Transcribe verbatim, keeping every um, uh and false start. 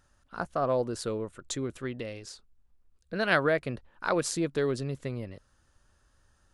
I thought all this over for two or three days, and then I reckoned I would see if there was anything in it.